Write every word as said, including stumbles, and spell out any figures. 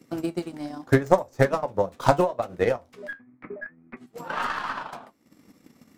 언니들이네요. 그래서 제가 한번 가져와 봤는데요.